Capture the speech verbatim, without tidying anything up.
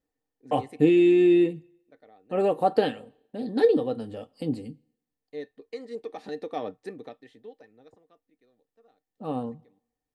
あ、原石みたいな。へえ。だから何もあれが変わってないの？え、何が変わったんじゃ？エンジン？えっと、エンジンとか羽とかは全部変わってるし、胴体の長さも変わってるけど、ただ、ああ。